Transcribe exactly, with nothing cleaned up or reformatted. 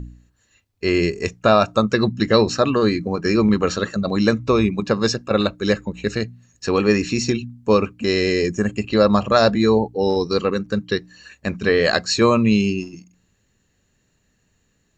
eh, está bastante complicado usarlo y como te digo, mi personaje anda muy lento y muchas veces para las peleas con jefes se vuelve difícil porque tienes que esquivar más rápido o de repente entre, entre acción y,